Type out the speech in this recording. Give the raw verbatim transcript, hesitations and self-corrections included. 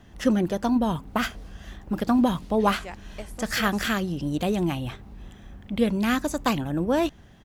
คือมันก็ต้องบอกปะมันก็ต้องบอกปะวะจะค้างคาอยู่อย่างนี้ได้ยังไงอะเดือนหน้าก็จะแต่งแล้วนะเว้ย